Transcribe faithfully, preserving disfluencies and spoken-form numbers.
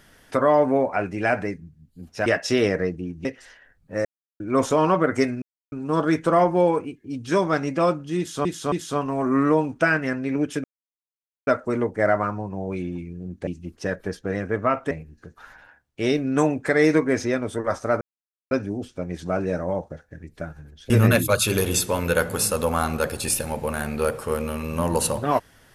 trovo, al di là del diciamo, piacere di, di- eh, lo sono perché non ritrovo i, i giovani d'oggi so- so- sono lontani anni luce da quello che eravamo noi un tempo, di certe esperienze fatte e non credo che siano sulla strada giusta, mi sbaglierò per carità. non so. Sì, non è facile rispondere a questa domanda che ci stiamo ponendo, ecco, non, non lo so. No,